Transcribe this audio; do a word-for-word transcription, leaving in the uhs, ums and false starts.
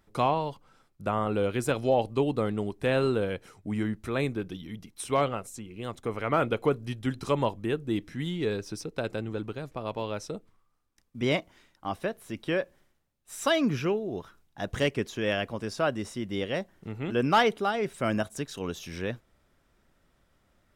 corps dans le réservoir d'eau d'un hôtel euh, où il y a eu plein de, de... Il y a eu des tueurs en série, en tout cas vraiment de quoi d'ultra morbide. Et puis, euh, c'est ça ta, ta nouvelle brève par rapport à ça? Bien, en fait, c'est que cinq jours après que tu aies raconté ça à Décideret, mm-hmm. le Nightlife fait un article sur le sujet.